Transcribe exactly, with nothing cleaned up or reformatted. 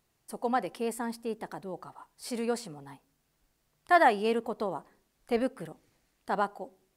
そこまで計算していたかどうかは知る由もない。ただ言えることは手袋、タバコ、